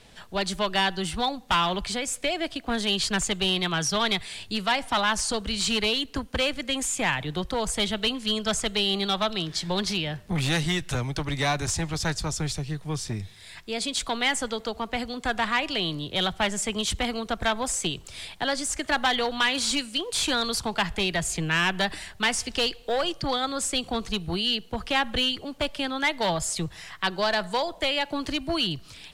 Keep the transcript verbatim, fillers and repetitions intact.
O advogado João Paulo, que já esteve aqui com a gente na C B N Amazônia e vai falar sobre direito previdenciário. Doutor, seja bem-vindo à C B N novamente. Bom dia. Bom dia, Rita. Muito obrigado. É sempre uma satisfação estar aqui com você. E a gente começa, doutor, com a pergunta da Railene. Ela faz a seguinte pergunta para você. Ela disse que trabalhou mais de vinte anos com carteira assinada, mas fiquei oito anos sem contribuir porque abri um pequeno negócio. Agora voltei a contribuir.